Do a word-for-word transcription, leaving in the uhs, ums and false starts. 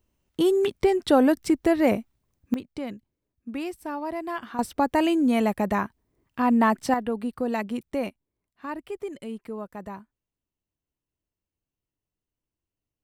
ᱤᱧ ᱢᱤᱫᱴᱟᱝ ᱪᱚᱞᱚᱛ ᱪᱤᱛᱟᱹᱨ ᱨᱮ ᱢᱤᱫᱴᱟᱝ ᱵᱮᱼᱥᱟᱶᱟᱨᱟᱱᱟᱜ ᱦᱟᱥᱯᱟᱛᱟᱞᱤᱧ ᱧᱮᱞ ᱟᱠᱟᱫᱟ ᱟᱨ ᱱᱟᱪᱟᱨ ᱨᱳᱜᱤ ᱠᱚ ᱞᱟᱹᱜᱤᱫᱛᱮ ᱦᱟᱨᱠᱮᱛᱤᱧ ᱟᱹᱭᱠᱟᱹᱣ ᱟᱠᱟᱫᱟ ᱾